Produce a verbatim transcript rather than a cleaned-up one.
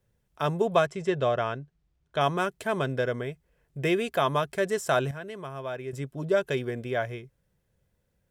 अंबुबाचि जे दौरान, कामाख्या मंदर में देवी कामाख्या जे सालियाने माहिवारीअ जी पूॼा कई वेंदी आहे।